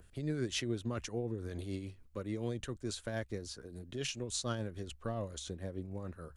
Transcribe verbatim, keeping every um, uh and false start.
He knew that she was much older than he, but he only took this fact as an additional sign of his prowess in having won her.